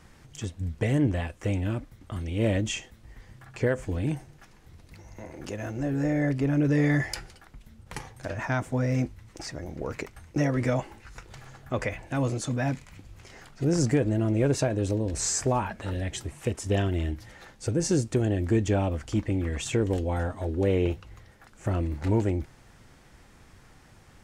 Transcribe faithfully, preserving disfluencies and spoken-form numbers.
Just bend that thing up on the edge carefully. Get under there, get under there. Got it halfway. Let's see if I can work it. There we go. Okay, that wasn't so bad. So this is good. And then on the other side, there's a little slot that it actually fits down in. So this is doing a good job of keeping your servo wire away from moving